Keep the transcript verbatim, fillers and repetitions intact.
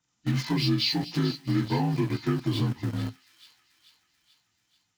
Il faisait sauter les bandes de quelques imprimantes.